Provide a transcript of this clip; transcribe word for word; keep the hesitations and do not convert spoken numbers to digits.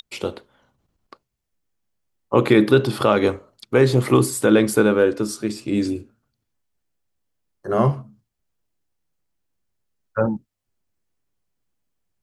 Stadt. Okay, dritte Frage. Welcher Fluss ist der längste der Welt? Das ist richtig easy. Genau. Ähm,